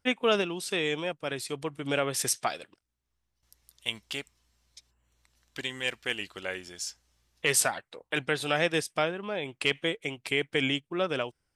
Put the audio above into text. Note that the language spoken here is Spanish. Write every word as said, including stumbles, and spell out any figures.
película del U C M apareció por primera vez Spider-Man? ¿En qué primer película dices? Exacto. El personaje de Spider-Man, ¿en qué, pe- en qué película de la